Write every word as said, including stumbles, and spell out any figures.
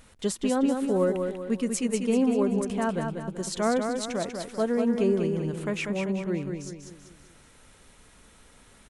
Just beyond the ford, we could see the game warden's cabin, with the stars and stripes fluttering gaily in the fresh morning breeze.